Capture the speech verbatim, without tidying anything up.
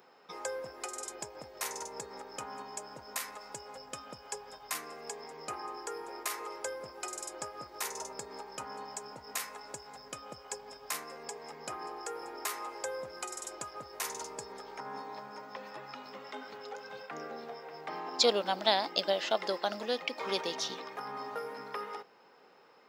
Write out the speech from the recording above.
চলুন আমরা এবার সব দোকানগুলো একটু ঘুরে দেখি।